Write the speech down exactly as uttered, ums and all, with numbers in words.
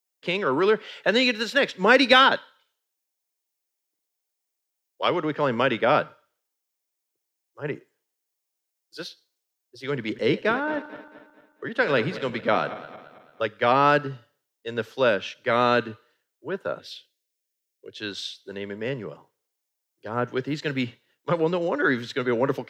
king or ruler. And then you get to this next, mighty God. Why would we call him mighty God? Mighty. Is this, is he going to be a God? Or are you talking like he's going to be God? Like God in the flesh, God with us, which is the name Emmanuel. God with, he's going to be, well, no wonder he's going to be a wonderful